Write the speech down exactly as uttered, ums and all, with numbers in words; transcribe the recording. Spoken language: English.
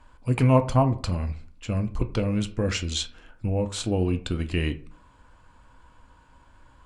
Like an automaton, John put down his brushes and walked slowly to the gate.